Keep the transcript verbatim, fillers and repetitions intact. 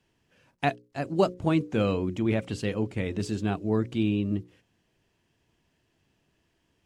At, at what point, though, do we have to say, okay, this is not working?